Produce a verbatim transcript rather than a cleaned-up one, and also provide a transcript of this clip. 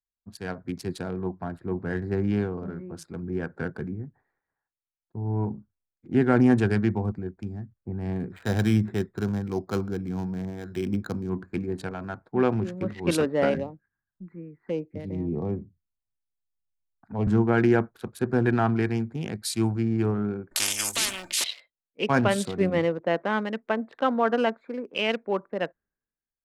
उनसे आप पीछे चार लोग, पाँच लोग बैठ जाइए और जी। बस लंबी यात्रा करिए। तो ये गाड़ियाँ जगह भी बहुत लेती हैं। इन्हें शहरी क्षेत्र में लोकल गलियों में डेली कम्यूट के लिए चलाना थोड़ा जी, मुश्किल हो मुश्किल हो सकता है। जाएगा। जी, सही कह रहे हैं आप। जी और और जो गाड़ी आप सबसे पहले नाम ले रही थीं एक्सयूवी और पंच, एक पंच पंच भी सॉरी। मैंने बताया था। हाँ, मैंने पंच का मॉडल एक्चुअली एयरपोर्ट पे रखा